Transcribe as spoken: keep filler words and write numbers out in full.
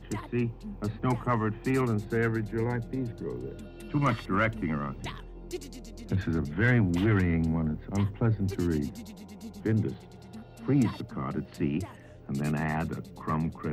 You see a snow-covered field and say every July peas grow there. Too much directing around here. This is a very wearying one. It's unpleasant to read. Bindus, freeze the cod at sea, and then add a crumb crisp